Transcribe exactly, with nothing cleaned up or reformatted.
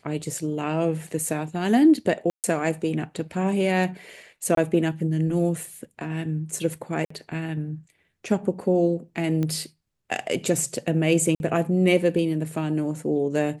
I just love the South Island, but also I've been up to Paia. So I've been up in the north, um, sort of quite um, tropical and uh, just amazing. But I've never been in the far north or the